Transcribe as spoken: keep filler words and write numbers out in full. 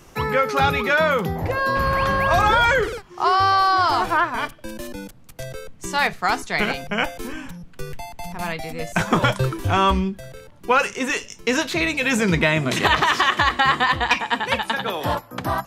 Go, Cloudy, go! Go! Oh, no! Oh! So frustrating. How about I do this? um, what is it? Is it cheating? It is in the game, I guess.